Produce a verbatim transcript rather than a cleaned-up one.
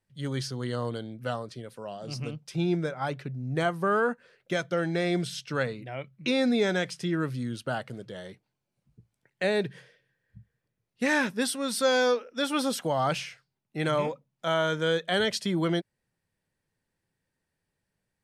Yulisa Leon and Valentina Feroz, mm-hmm. the team that I could never get their names straight nope. in the N X T reviews back in the day. And yeah, this was uh this was a squash. You know, mm-hmm. uh, the N X T women